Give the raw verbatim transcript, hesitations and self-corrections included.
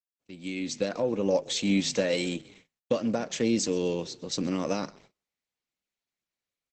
Use their older locks used a button batteries or or something like that.